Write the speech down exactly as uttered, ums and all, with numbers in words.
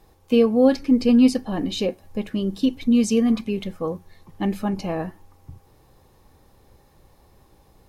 The award continues a partnership between Keep New Zealand Beautiful and Fonterra.